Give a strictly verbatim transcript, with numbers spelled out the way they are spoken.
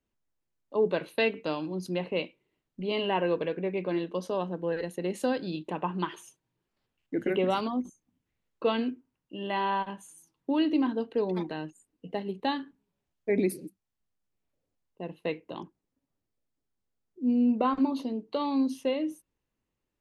Uh, perfecto. Es un viaje bien largo, pero creo que con el pozo vas a poder hacer eso y capaz más. Yo Así creo que que sí. vamos con las últimas dos preguntas. ¿Estás lista? Estoy listo. Perfecto. Mm, Vamos entonces